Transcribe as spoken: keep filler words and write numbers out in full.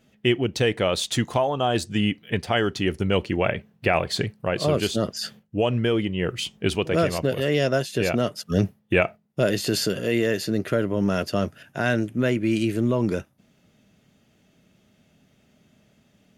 it would take us to colonize the entirety of the Milky Way galaxy, right? So oh, just nuts. one million years is what they that's came up nu- with. Yeah, that's just yeah. nuts, man. Yeah. That is just, uh, yeah, it's an incredible amount of time, and maybe even longer.